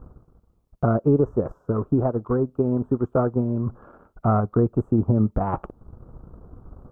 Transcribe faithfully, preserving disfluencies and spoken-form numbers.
uh, eight assists. So he had a great game, superstar game. Uh, great to see him back.